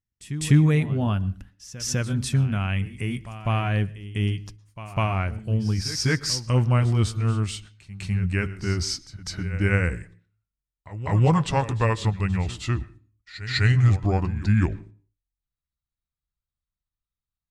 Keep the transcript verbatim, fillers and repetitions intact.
two eight one, seven two nine, eight five eight five. Only six of my listeners can get this today. I want to talk about something else too. Shane has brought a deal.